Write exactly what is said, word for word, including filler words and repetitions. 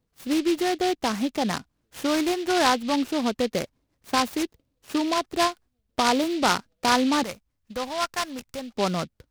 ᱥᱨᱤᱵᱤᱡᱚᱭ ᱫᱚᱭ ᱛᱟᱦᱮᱸ ᱠᱟᱱᱟ ᱥᱚᱭᱞᱮᱱᱫᱨᱚ ᱨᱟᱡᱽᱵᱚᱝᱥᱚ ᱦᱚᱛᱮᱛᱮ ᱥᱟᱥᱤᱛ ᱥᱩᱢᱟᱛᱨᱟ ᱯᱟᱞᱮᱢᱵᱟ ᱛᱟᱞᱢᱟ ᱨᱮ ᱫᱚᱦᱚ ᱟᱠᱟᱱ ᱢᱤᱫᱴᱟᱝ ᱯᱚᱱᱚᱛ ᱾